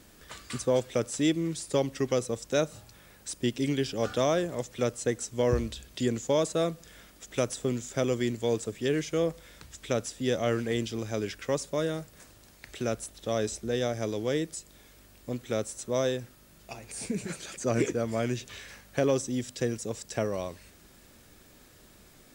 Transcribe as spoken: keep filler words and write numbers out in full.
Und zwar auf Platz sieben Stormtroopers of Death, Speak English or Die, auf Platz sechs Warrant the Enforcer, auf Platz fünf Halloween Walls of Jericho, auf Platz vier Iron Angel Hellish Crossfire, Platz drei Slayer Hell Awaits und Platz zwei eins. Platz eins, ja meine ich, Hallows Eve Tales of Terror.